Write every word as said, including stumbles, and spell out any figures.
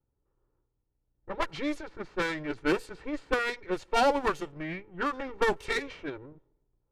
And what Jesus is saying is this, is he's saying, as followers of me, your new vocation